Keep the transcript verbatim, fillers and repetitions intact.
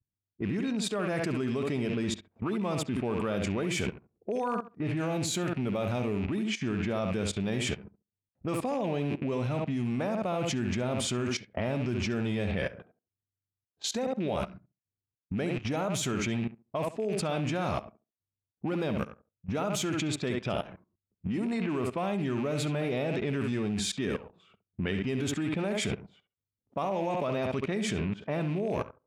If you didn't start actively looking at least three months before graduation, or if you're uncertain about how to reach your job destination, the following will help you map out your job search and the journey ahead. Step one. Make job searching a full-time job. Remember, job searches take time. You need to refine your resume and interviewing skills, make industry connections, follow up on applications, and more.